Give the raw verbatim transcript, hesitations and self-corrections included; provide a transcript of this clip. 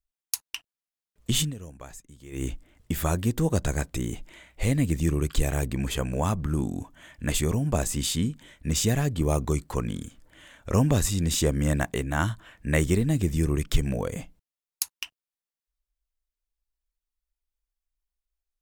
Ici nĩ rombas igĩrĩ ibangĩtwo gatagatĩ hena gĩthiũrũrĩ kĩa rangi mũcamu wa blue, nacio rombas ici nĩ cia rangi wa ngoikoni. Rombas ici nĩ cia mĩena ĩna na igĩrĩ na gĩthiũrũrĩ kĩmwe.